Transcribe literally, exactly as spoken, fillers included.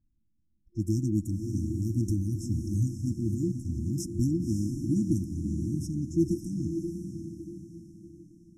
Together we can live into action to help people view Christ, build and rebuild Christ, and the truth of God.